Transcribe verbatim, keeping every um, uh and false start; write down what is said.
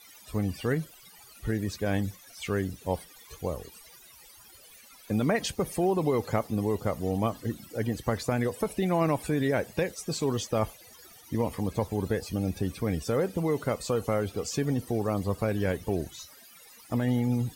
twenty-three. Previous game, three off twelve. In the match before the World Cup and the World Cup warm-up against Pakistan, he got fifty-nine off thirty-eight. That's the sort of stuff you want from a top-order batsman in T twenty. So at the World Cup so far, he's got seventy-four runs off eighty-eight balls. I mean,